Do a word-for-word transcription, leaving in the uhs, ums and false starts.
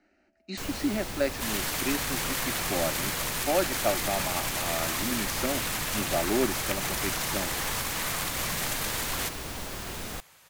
Isso se reflete nos preços de que forma? Isso pode causar uma uma diminuição nos valores pela competição?